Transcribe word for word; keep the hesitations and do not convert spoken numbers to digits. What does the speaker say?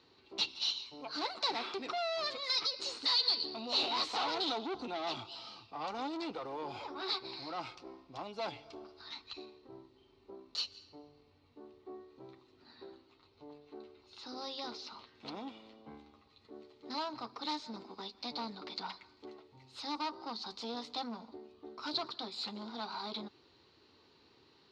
あんただってこんなに小さいのに偉そうに。あんな動くな。洗えねえだろ。ほら、万歳。そういやさ。ん？なんかクラスの子が言ってたんだけど、小学校卒業しても家族と一緒にお風呂入るの